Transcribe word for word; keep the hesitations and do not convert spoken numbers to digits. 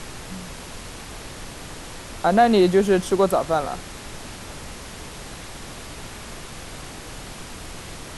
啊，那你就是吃过早饭了？